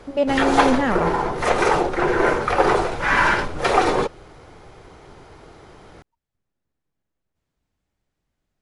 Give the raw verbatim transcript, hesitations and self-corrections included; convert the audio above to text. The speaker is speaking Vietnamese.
Bên anh như thế nào à?